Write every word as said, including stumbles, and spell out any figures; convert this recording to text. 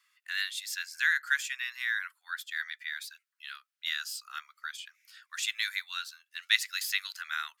And then she says, is there a Christian in here? And of course, Jeremy Pierce said, you know, yes, I'm a Christian. Or she knew he was and, and basically singled him out.